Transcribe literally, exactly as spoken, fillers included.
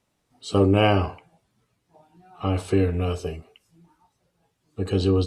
So now I fear nothing, because it was